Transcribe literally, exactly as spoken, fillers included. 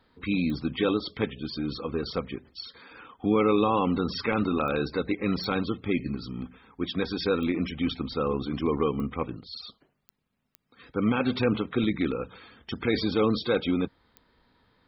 appease the jealous prejudices of their subjects, who were alarmed and scandalized at the ensigns of paganism which necessarily introduced themselves into a Roman province. The mad attempt of Caligula to place his own statue in the